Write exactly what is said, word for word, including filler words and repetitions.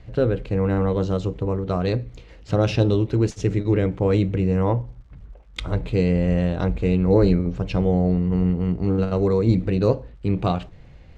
perché non è una cosa da sottovalutare. Stanno nascendo tutte queste figure un po' ibride, no? Anche, anche noi facciamo un, un- un lavoro ibrido in parte.